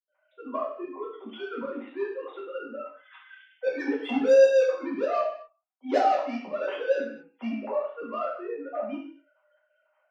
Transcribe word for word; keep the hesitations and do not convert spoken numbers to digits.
Martin konstrukce nových světov se brenda. Takže nepřijde já, já, tým manažer, týmu Aston Martin a víc.